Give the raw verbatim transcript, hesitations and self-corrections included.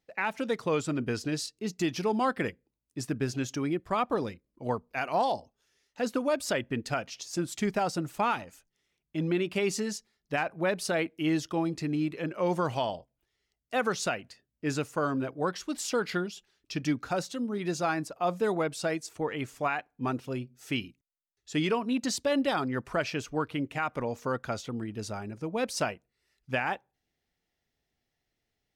After they close on the business is digital marketing. Is the business doing it properly or at all? Has the website been touched since two thousand five? In many cases, that website is going to need an overhaul. Eversight is a firm that works with searchers to do custom redesigns of their websites for a flat monthly fee. So you don't need to spend down your precious working capital for a custom redesign of the website. That